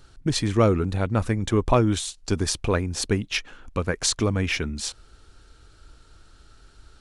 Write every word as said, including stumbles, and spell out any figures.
Missus Rowland had nothing to oppose to this plain speech but exclamations.